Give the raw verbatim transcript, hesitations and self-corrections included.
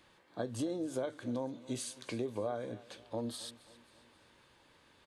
А день за окном истлевает, он